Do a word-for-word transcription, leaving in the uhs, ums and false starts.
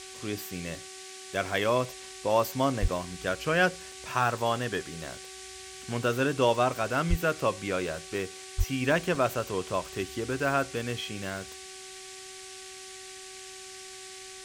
روی سینه. در حیاط به آسمان نگاه میکرد، شاید پروانه ببیند. منتظر داور قدم میزد تا بیاید، به تیرک وسط اتاق تکیه بدهد، بنشیند.